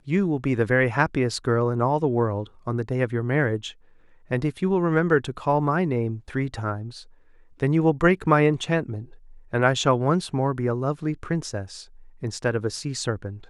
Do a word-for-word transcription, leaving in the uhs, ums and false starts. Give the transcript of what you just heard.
You will be the very happiest girl in all the world on the day of your marriage, and if you will remember to call my name three times, then you will break my enchantment, and I shall once more be a lovely princess instead of a sea serpent."